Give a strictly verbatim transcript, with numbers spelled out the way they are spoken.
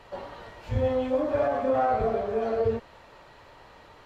ရွှေမျိုးတဲ့ကြွားလို့